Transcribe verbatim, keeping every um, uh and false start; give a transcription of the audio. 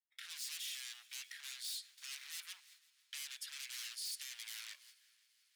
position because there haven't been a ton of guys standing out.